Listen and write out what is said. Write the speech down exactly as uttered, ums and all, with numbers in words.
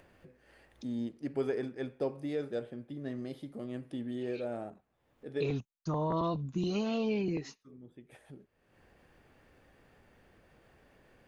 Y, y pues el, el top diez de Argentina y México en M T V era de El top diez. estos musicales.